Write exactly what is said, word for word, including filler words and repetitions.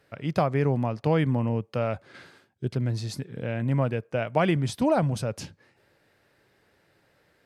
Ida-Virumaal toimunud, ütleme siis niimoodi, et valimistulemused